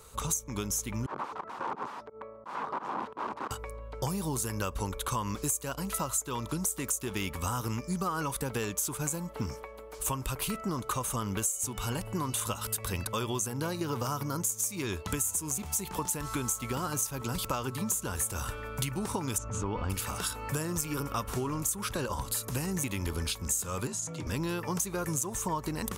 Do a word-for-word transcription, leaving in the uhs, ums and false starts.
kostengünstigen Eurosender punkt com ist der einfachste und günstigste Weg, Waren überall auf der Welt zu versenden. Von Paketen und Koffern bis zu Paletten und Fracht bringt Eurosender ihre Waren ans Ziel, bis zu siebzig Prozent günstiger als vergleichbare Dienstleister. Die Buchung ist so einfach. Wählen Sie Ihren Abhol- und Zustellort, wählen Sie den gewünschten Service, die Menge und Sie werden sofort den Endpreis